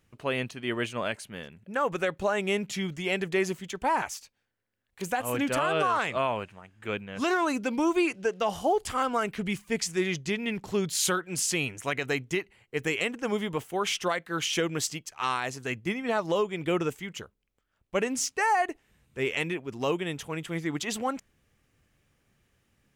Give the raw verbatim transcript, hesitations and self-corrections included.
play into the original X-Men. No, but they're playing into the end of Days of Future Past. Because that's oh, the new timeline. Oh, my goodness. Literally, the movie, the, the whole timeline could be fixed if they just didn't include certain scenes. Like, if they did, if they ended the movie before Stryker showed Mystique's eyes, if they didn't even have Logan go to the future. But instead, they ended with Logan in twenty twenty-three, which is one